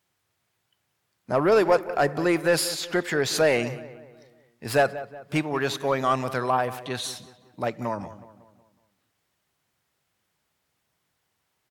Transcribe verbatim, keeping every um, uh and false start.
Now, really what I believe this scripture is saying is that people were just going on with their life just like normal.